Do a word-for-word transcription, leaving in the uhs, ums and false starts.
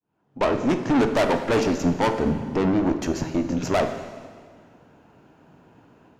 But if we think the type of pleasure is important, then we would choose hidden life.